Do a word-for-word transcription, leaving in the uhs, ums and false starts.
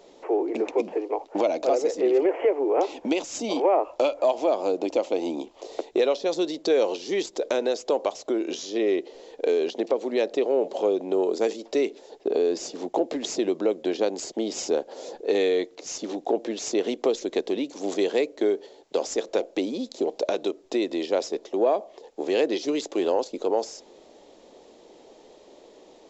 Faut, il le faut absolument. Voilà, grâce voilà, à ces livres. Merci à vous. Hein. Merci. Au revoir. Euh, au revoir, euh, docteur Flavigny. Et alors, chers auditeurs, juste un instant, parce que j'ai, euh, je n'ai pas voulu interrompre nos invités. Euh, si vous compulsez le blog de Jeanne Smith, euh, si vous compulsez Riposte catholique, vous verrez que dans certains pays qui ont adopté déjà cette loi, vous verrez des jurisprudences qui commencent